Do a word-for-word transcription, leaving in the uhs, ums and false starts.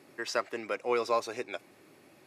or something, but oil's also hitting the